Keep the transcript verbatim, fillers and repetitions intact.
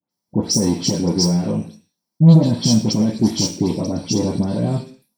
Kosztai csergagő áron. Mindenek sem csak a legfrissebb kép adást érhet már el,